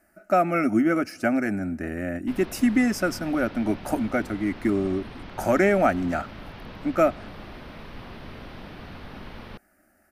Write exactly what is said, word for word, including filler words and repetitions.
감을 의회가 주장을 했는데 이게 티비에서 쓴 거에 어떤 거 그러니까 저기 그 거래용 아니냐. 그러니까